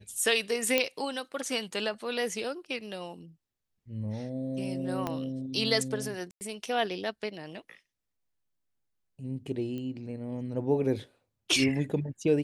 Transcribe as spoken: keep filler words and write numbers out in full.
Soy de ese uno por ciento de la población que no, que no. Y las No. personas dicen que vale la pena, ¿no? Increíble, no, no lo puedo creer. Estoy muy convencido